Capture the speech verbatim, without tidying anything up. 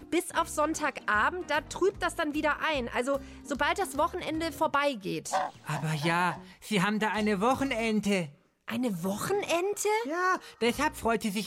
bis auf Sonntagabend, da trübt das dann wieder ein. Also sobald das Wochenende vorbeigeht. Aber ja, Sie haben da eine Wochenente. Eine Wochenente? Ja, deshalb freut sie sich